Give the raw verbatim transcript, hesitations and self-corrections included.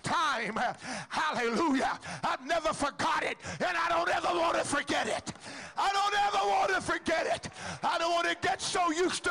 time. Hallelujah. I've never forgot it, and I don't ever want to forget it. I don't ever want to forget it. I don't want to get so used to